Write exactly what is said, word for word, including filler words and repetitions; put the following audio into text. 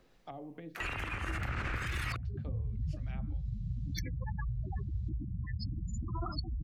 Uh, we're basically code from Apple.